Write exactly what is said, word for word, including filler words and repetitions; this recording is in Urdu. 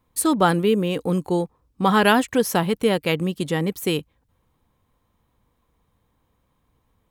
سو بانوے میں ان کو مہاراشٹر ساہتیہ اکیڈمی کی جانب سے